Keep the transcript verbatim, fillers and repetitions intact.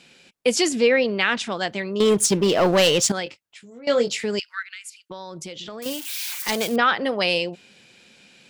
it's just very natural that there needs to be a way to like really, truly organize people digitally, and not in a way